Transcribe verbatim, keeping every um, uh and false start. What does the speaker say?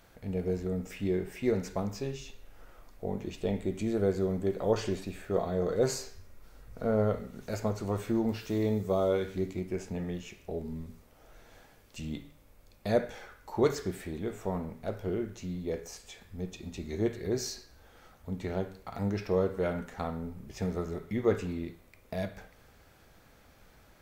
in der Version vier Punkt vierundzwanzig. Und ich denke, diese Version wird ausschließlich für iOS äh, erstmal zur Verfügung stehen, weil hier geht es nämlich um die App-Kurzbefehle von Apple, die jetzt mit integriert ist und direkt angesteuert werden kann, beziehungsweise über die App